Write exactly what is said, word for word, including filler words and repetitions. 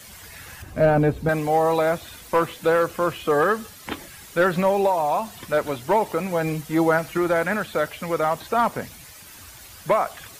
And it's been more or less first there, first served. There's no law that was broken when you went through that intersection without stopping. But